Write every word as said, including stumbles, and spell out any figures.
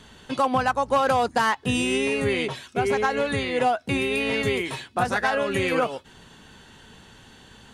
Como la cocorota, Ivy, va a sacar un libro, Ivy, va a sacar un libro.